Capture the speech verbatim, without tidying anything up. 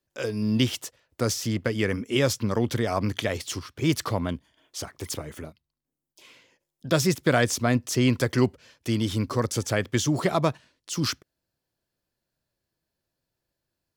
Äh, nicht, dass Sie bei Ihrem ersten Rotary-Abend gleich zu spät kommen, sagte Zweifler. Das ist bereits mein zehnter Club, den ich in kurzer Zeit besuche, aber zu spät.